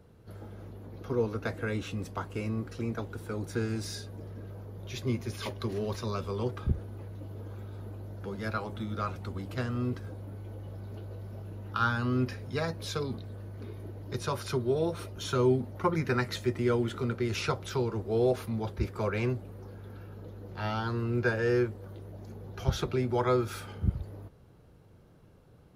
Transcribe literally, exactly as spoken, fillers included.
Put all the decorations back in, cleaned out the filters. Just need to top the water level up. But yeah, I'll do that at the weekend. And yeah, so it's off to Wharf. So probably the next video is going to be a shop tour of Wharf and what they've got in. And uh, possibly what I've